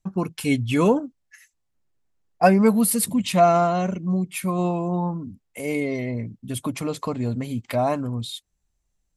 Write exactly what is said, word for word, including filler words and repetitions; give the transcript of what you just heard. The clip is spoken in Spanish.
porque yo, a mí me gusta escuchar mucho, eh, yo escucho los corridos mexicanos,